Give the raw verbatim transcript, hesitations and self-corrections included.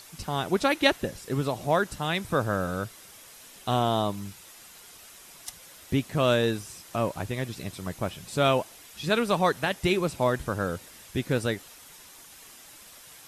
time, which I get this. It was a hard time for her um, because, oh, I think I just answered my question. So she said it was a hard, that date was hard for her because, like,